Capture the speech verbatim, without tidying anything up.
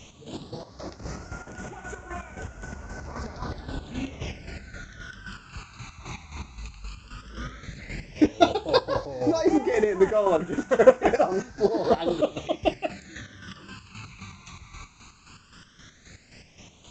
Not even getting it in the goal, I'm just throwing it on the floor randomly.